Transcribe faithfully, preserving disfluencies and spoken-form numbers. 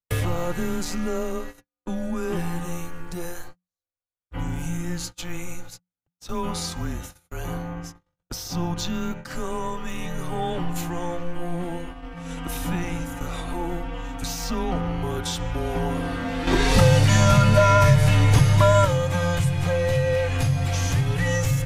Father's love, a wedding death, New Year's dreams, toast with friends, a soldier coming home from war, a faith, a hope for so much more. A new life, a mother's prayer.